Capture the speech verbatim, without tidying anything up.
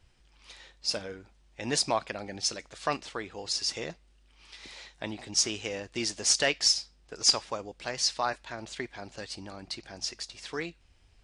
So in this market I'm going to select the front three horses here, and you can see here these are the stakes that the software will place: five pounds, three pounds thirty-nine, two pounds sixty-three.